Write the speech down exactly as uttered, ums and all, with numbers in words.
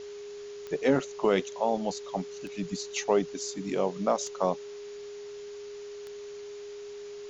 The earthquake almost completely destroyed the city of Nazca.